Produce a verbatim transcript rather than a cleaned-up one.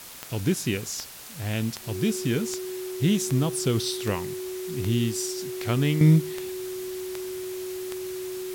Odysseus. And Odysseus, he's not so strong. He's cunning,